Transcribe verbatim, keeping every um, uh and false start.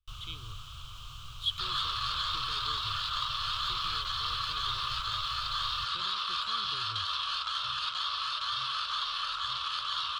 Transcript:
teamwork, skills like active divergence, thinking of alternative aspects. But after convergence,